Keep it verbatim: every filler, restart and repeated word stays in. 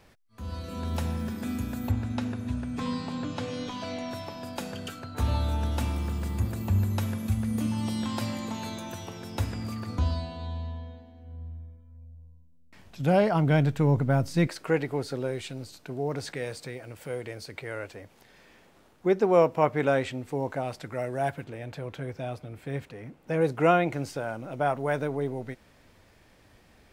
Today I'm going to talk about six critical solutions to water scarcity and food insecurity. With the world population forecast to grow rapidly until two thousand fifty, there is growing concern about whether we will be